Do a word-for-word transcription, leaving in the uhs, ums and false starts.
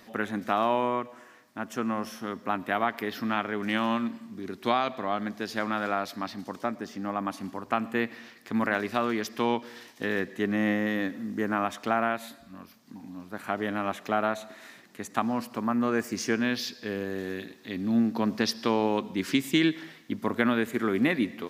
El presentador Nacho nos planteaba que es una reunión virtual, probablemente sea una de las más importantes, si no la más importante que hemos realizado, y esto eh, tiene bien a las claras, nos, nos deja bien a las claras que estamos tomando decisiones eh, en un contexto difícil y, por qué no decirlo, inédito.